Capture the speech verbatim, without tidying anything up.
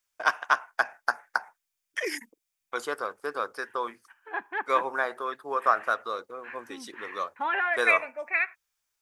Thôi chết rồi, chết rồi, chết tôi. Cơ hôm nay tôi thua toàn thật rồi, tôi không thể chịu được rồi. Thôi thôi, Chết xem rồi. bằng câu khác.